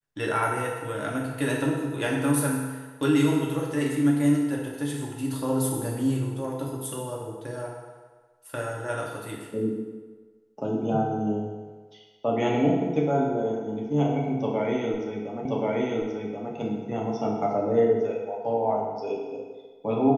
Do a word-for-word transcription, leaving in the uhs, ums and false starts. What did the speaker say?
للقعدات واماكن كده. انت ممكن يعني انت مثلا كل يوم بتروح تلاقي في مكان انت بتكتشفه جديد خالص وجميل، وتقعد تاخد صور وبتاع. فلا لا خطير. طيب طيب يعني طب يعني ممكن تبقى ال- يعني فيها أماكن طبيعية زي الأماكن زي الأماكن اللي فيها مثلا حفلات زي المطاعم زي ال... ولا هو